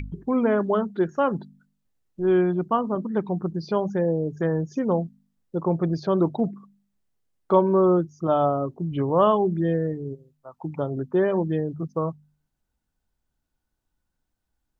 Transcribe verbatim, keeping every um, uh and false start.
poules est moins stressante. Je, je pense dans toutes les compétitions, c'est, c'est ainsi, non? Les compétitions de coupe, comme euh, la Coupe du Roi ou bien la Coupe d'Angleterre ou bien tout ça.